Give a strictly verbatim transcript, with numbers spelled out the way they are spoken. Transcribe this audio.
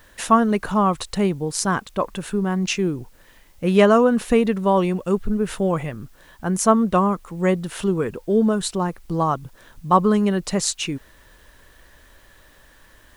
finely carved table sat Doctor Fu Manchu. A yellow and faded volume opened before him, and some dark red fluid, almost like blood, bubbling in a test tube.